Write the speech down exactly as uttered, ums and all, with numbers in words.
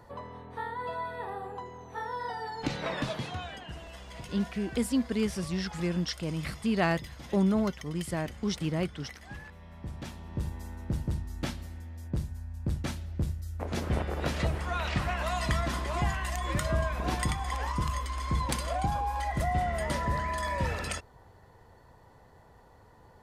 em que as empresas e os governos querem retirar ou não atualizar os direitos.